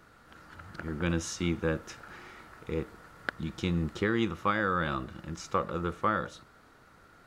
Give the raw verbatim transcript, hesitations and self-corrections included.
you're gonna see that it you can carry the fire around and start other fires.